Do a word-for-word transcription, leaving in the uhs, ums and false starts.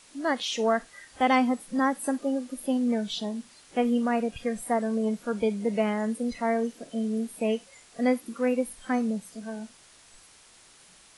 Not sure that I had not something of the same notion, that he might appear suddenly and forbid the banns entirely for Amy's sake and as the greatest kindness to her.